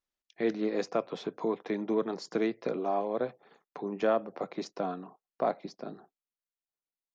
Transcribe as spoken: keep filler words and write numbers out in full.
Egli è stato sepolto in Durand Street, Lahore, Punjab, Pakistan, Pakistan.